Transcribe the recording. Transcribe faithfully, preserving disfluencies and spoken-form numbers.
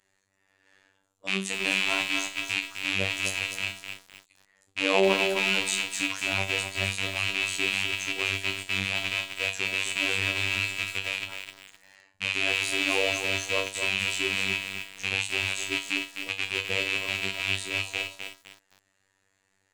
Og til den Magnus Musik Privatteater. Med over et hundrede og ti tusind arbejdspladser og et hundrede og fireogfirs tusind millioner der turisme er ved udvikling for Danmark. Men det har de senere år fået flot til en tilfælde, turister har svigtet og det globale og globaliserede forhold.